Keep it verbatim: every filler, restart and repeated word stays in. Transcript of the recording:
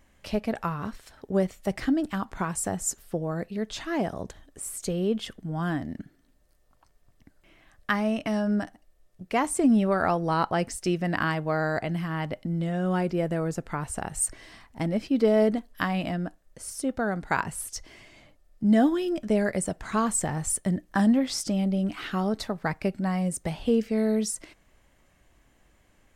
kick it off with the coming out process for your child, stage one. I am guessing you are a lot like Steve and I were and had no idea there was a process. And if you did, I am super impressed. Knowing there is a process and understanding how to recognize behaviors